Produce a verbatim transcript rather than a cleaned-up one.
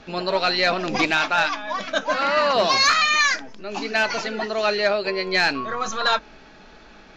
Monro Callejo nung binata. Oo. Nung binata si Monro Callejo, ganyan yan. Pero mas malapit.